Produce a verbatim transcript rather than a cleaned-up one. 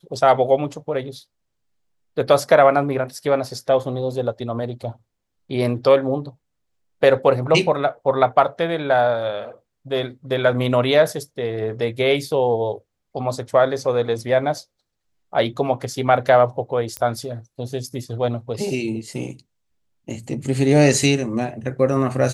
o sea, abogó mucho por ellos, de todas las caravanas migrantes que iban hacia Estados Unidos de Latinoamérica y en todo el mundo. Pero, por ejemplo, Sí, por la, por la parte de la, de, de las minorías este, de gays o homosexuales o de lesbianas, ahí como que sí marcaba un poco de distancia. Entonces dices, bueno, pues sí, sí. Este, prefirió decir, me recuerdo una frase